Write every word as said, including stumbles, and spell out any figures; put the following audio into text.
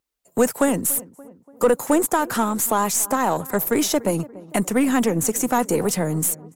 with Quince. Go to quince.com slash style for free shipping and three sixty-five day returns.